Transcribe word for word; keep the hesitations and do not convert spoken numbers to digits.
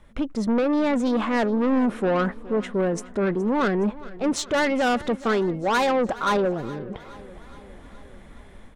picked as many as he had room for, which was thirty-one, and started off to find Wild Island.